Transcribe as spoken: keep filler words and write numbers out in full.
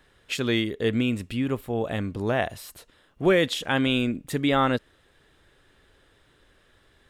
Actually, it means beautiful and blessed, which, I mean, to be honest,